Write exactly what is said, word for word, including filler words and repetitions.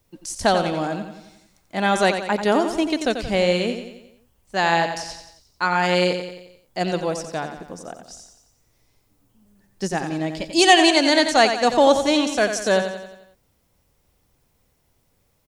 tell anyone. And I was like, I don't think it's okay that I am the voice of God in people's lives. Does that mean I can't? You know what I mean? And then it's like the whole thing starts to